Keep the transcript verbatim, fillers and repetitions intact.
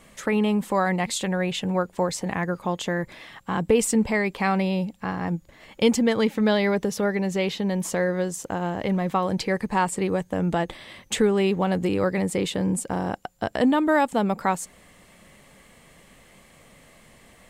training for our next generation workforce in agriculture. Uh, based in Perry County, I'm intimately familiar with this organization and serve as uh, in my volunteer capacity with them, but truly one of the organizations, uh, a number of them across